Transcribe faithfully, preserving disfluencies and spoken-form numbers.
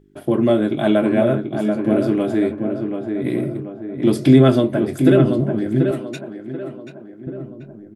forma de alargada, pues, alargada, por eso lo hace, por eso lo hace, eh, los climas son tan extremos, ¿no? Obviamente.